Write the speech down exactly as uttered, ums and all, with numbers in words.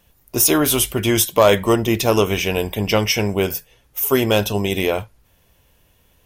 The series was produced by Grundy Television in conjunction with Fremantle Media.